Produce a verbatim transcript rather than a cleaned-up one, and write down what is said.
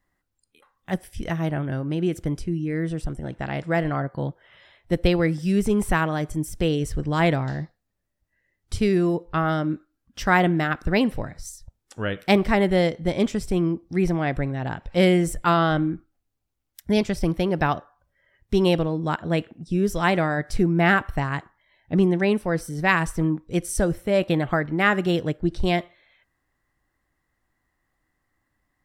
I, I don't know, maybe it's been two years or something like that. I had read an article that they were using satellites in space with LiDAR to um, try to map the rainforests. Right. And kind of the, the interesting reason why I bring that up is um, the interesting thing about being able to li- like use LiDAR to map that. I mean, the rainforest is vast and it's so thick and hard to navigate. Like we can't